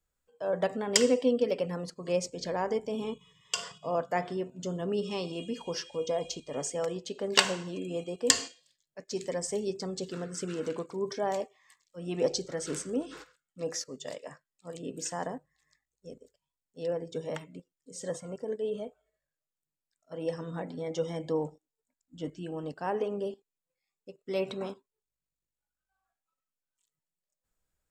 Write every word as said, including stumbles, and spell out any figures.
ढकना नहीं रखेंगे, लेकिन हम इसको गैस पे चढ़ा देते हैं और ताकि जो नमी है ये भी खुश्क हो जाए अच्छी तरह से। और ये चिकन जो है ये ये देखें अच्छी तरह से, ये चमचे की मदद से भी ये देखो टूट रहा है और ये भी अच्छी तरह से इसमें मिक्स हो जाएगा। और ये भी सारा ये देखें, ये वाली जो है हड्डी इस तरह से निकल गई है और ये हम हड्डियाँ जो हैं दो जो थी वो निकाल लेंगे एक प्लेट में।